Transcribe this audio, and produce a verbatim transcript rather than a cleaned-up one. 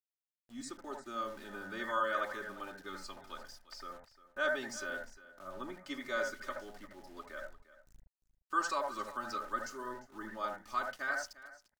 you support them, and then they've already allocated the money to go someplace. So, that being said, uh, let me give you guys a couple of people to look at. First off is our friends at Retro Rewind Podcast.